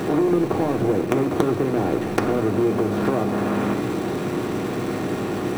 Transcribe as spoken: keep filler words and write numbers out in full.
Freeman Causeway, late Thursday night. Motor vehicle struck.